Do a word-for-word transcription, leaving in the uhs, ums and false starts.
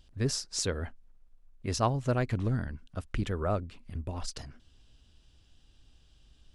This, sir, is all that I could learn of Peter Rugg in Boston.